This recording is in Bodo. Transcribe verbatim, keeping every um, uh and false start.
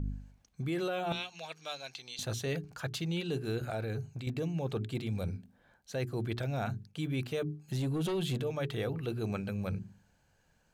बिरलाआ महात्मा गान्धीनि सासे खाथिनि लोगो आरो दिदोम मददगिरिमोन, जायखौ बिथाङा गिबि खेब जिगुजौ जिद' मायथाइयाव लोगो मोनदोंमोन।